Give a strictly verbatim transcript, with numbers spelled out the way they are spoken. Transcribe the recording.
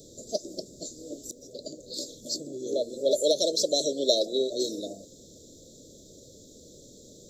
Wala, wala ka naman sa bahay niyo lagi. Ayun lang.